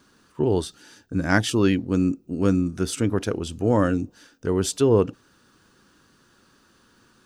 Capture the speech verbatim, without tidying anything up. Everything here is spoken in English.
rules. And actually, when when the string quartet was born, there was still a